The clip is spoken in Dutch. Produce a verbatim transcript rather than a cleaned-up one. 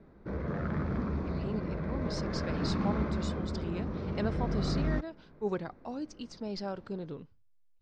Er hing een enorme seksuele spanning tussen ons drieën en we fantaseerden hoe we daar ooit iets mee zouden kunnen doen.